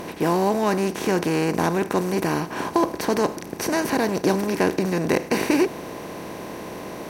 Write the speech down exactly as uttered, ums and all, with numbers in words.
영원히 기억에 남을 겁니다. 어, 저도 친한 사람이 영미가 있는데